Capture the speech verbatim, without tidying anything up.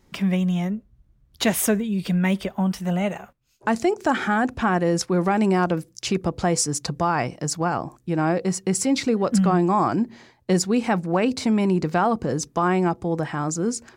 convenient just so that you can make it onto the ladder. I think the hard part is we're running out of cheaper places to buy as well. You know, it's essentially what's mm. going on is we have way too many developers buying up all the houses,